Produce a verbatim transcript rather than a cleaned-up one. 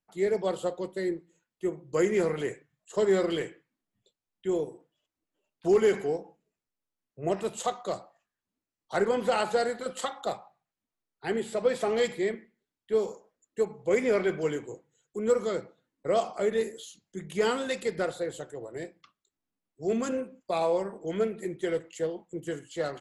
तेह्र वर्षको चाहिँ त्यो बहिनीहरूले छोरीहरूले त्यो बोलेको म त छक्क, हरिवंश आचार्य त छक्क, हामी सबै सँगै थियौँ। त्यो त्यो बहिनीहरूले बोलेको उनीहरूको र अहिले विज्ञानले के दर्शाइसक्यो भने woman power, woman intellectual intellectual